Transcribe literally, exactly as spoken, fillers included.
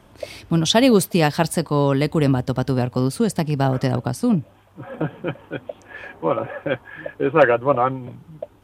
Bueno, sari guztiak jartzeko lekuren bat topatu beharko duzu, ez dakit ba ote daukazun. Bueno, ez dakat, bueno, han